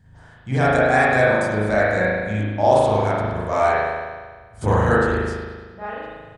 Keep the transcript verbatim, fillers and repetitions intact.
You have to add that onto the fact that you also have to provide for her kids. Got it?